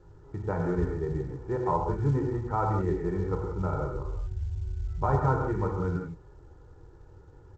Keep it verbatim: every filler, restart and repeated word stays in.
Sistem yönetiyle birlikte altıncı nesil kabiliyetlerin kapısını aralıyor. Baykar firmasının